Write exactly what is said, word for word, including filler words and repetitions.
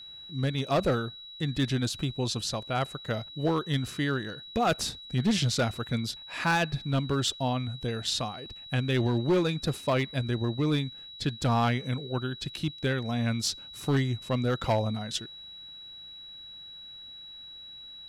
many other indigenous peoples of South Africa were inferior. But the indigenous Africans had numbers on their side, and they were willing to fight, and they were willing to die in order to keep their lands free from their colonizers.